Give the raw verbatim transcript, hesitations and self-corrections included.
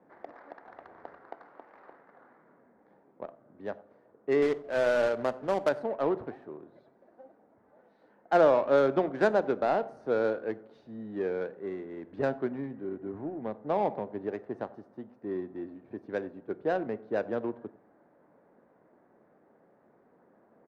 Voilà, bien. Et euh, maintenant, passons à autre chose. Alors, euh, donc, Jana Debatz, euh, qui euh, est bien connue de, de vous maintenant en tant que directrice artistique des, des, du Festival des Utopiales, mais qui a bien d'autres